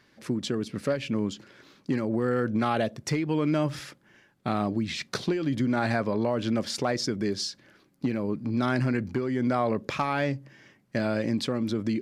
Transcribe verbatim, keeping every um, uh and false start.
food service professionals, you know, we're not at the table enough. Uh, we clearly do not have a large enough slice of this, you know, nine hundred billion dollar pie uh, in terms of the